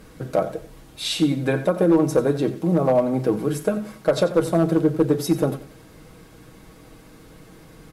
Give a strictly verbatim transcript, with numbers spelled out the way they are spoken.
dreptate. Și dreptatea nu înțelege până la o anumită vârstă că acea persoană trebuie pedepsită